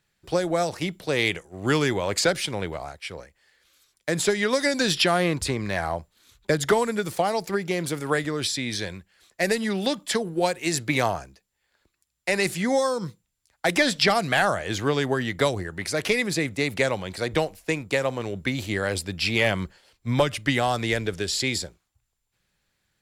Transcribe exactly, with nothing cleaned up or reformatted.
play well? He played really well, exceptionally well, actually. And so you're looking at this Giant team now that's going into the final three games of the regular season, and then you look to what is beyond. And if you're, I guess John Mara is really where you go here, because I can't even say Dave Gettleman, because I don't think Gettleman will be here as the G M much beyond the end of this season.